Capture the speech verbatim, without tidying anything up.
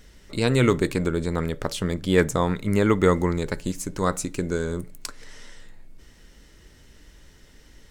Ja nie lubię, kiedy ludzie na mnie patrzą jak jedzą i nie lubię ogólnie takich sytuacji, kiedy